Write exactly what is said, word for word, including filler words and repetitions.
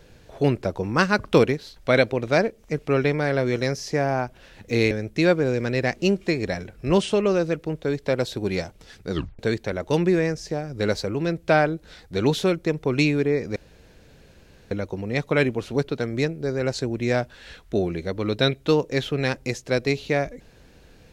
junta con más actores para abordar el problema de la violencia eh, preventiva, pero de manera integral, no solo desde el punto de vista de la seguridad, desde el punto de vista de la convivencia, de la salud mental, del uso del tiempo libre, de la comunidad escolar y por supuesto también desde la seguridad pública. Por lo tanto, es una estrategia